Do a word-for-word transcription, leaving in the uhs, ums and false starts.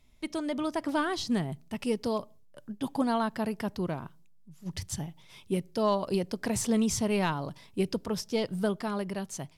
by to nebylo tak vážné, tak je to dokonalá karikatura vůdce. Je to, je to kreslený seriál. Je to prostě velká legrace.